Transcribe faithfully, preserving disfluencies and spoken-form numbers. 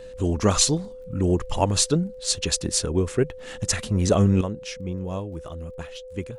Lord Russell, Lord Palmerston, suggested Sir Wilfrid, attacking his own lunch meanwhile with unabashed vigour.